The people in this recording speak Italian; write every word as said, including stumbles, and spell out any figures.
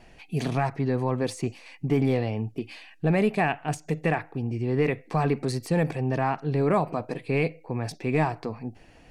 il rapido evolversi degli eventi. L'America aspetterà quindi di vedere quali posizioni prenderà l'Europa, perché, come ha spiegato